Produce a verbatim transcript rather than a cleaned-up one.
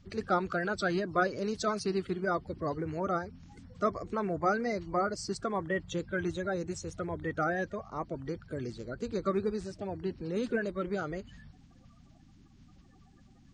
काम करना चाहिए। बाय एनी चांस यदि फिर भी आपको प्रॉब्लम हो रहा है तब अपना मोबाइल में एक बार सिस्टम अपडेट चेक कर लीजिएगा। यदि सिस्टम अपडेट आया है तो आप अपडेट कर लीजिएगा, ठीक है। कभी कभी सिस्टम अपडेट नहीं करने पर भी हमें